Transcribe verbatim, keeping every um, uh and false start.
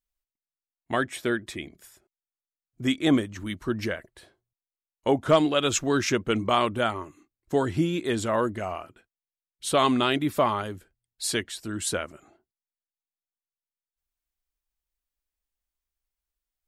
March thirteenth. The image we project. O come, let us worship and bow down, for he is our God. Psalm ninety-five, six through seven.